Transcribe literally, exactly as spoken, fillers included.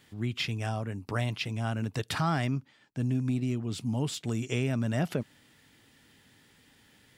reaching out and branching out. And at the time, the new media was mostly A M and F M.